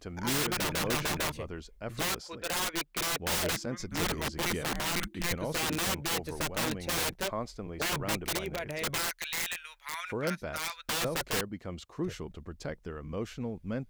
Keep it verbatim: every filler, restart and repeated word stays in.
to mirror the emotion of others effortlessly. While this sensitivity is a gift, it can also become overwhelming when constantly surrounded by negativity. For empaths, self-care becomes crucial to protect their emotional, mental,